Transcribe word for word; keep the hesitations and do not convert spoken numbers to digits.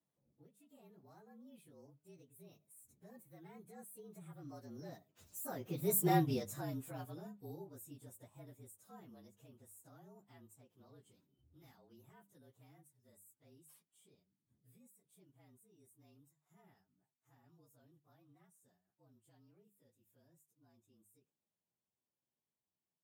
Which again, while unusual, did exist. But the man does seem to have a modern look. So, could this man be a time traveler, or was he just ahead of his time when it came to style and technology? Now, we have to look at the space chimp. This chimpanzee is named Ham. Ham was owned by NASA on January thirty-first, nineteen sixty.